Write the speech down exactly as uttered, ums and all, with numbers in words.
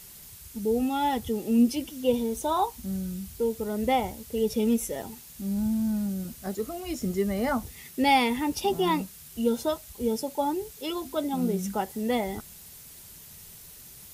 몸을 좀 움직이게 해서 음. 또 그런데 되게 재밌어요. 음, 아주 흥미진진해요? 네, 한 책이 음. 한 여섯, 여섯 권, 일곱 권 정도 음. 있을 것 같은데